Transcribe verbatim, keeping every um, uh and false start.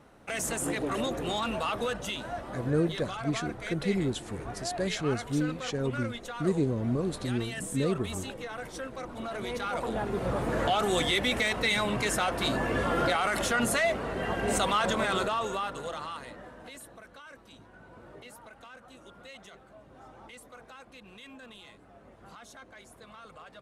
I've no doubt we should continue as friends, especially as we shall be living almost in your neighborhood. और वो ये भी कहते हैं उनके साथी कि आरक्षण से समाज में अलगाववाद हो रहा है। इस प्रकार की इस प्रकार की उत्तेजक, इस प्रकार की निंदनीय भाषा का इस्तेमाल भाजपा